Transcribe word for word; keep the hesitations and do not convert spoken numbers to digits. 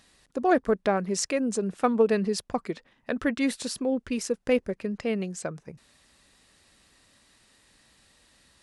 The boy put down his skins and fumbled in his pocket and produced a small piece of paper containing something.